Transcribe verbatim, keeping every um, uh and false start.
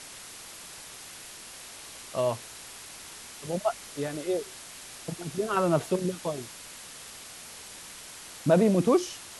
آه. طب هم يعني إيه، هم قافلين على نفسهم ليه طيب؟ ما بيموتوش؟